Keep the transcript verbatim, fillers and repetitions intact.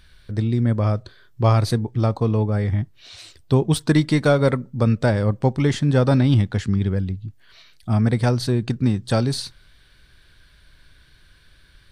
दिल्ली में बाहर बाहर से लाखों लोग आए हैं, तो उस तरीके का अगर बनता है, और पॉपुलेशन ज़्यादा नहीं है कश्मीर वैली की, आ, मेरे ख्याल से कितनी चालीस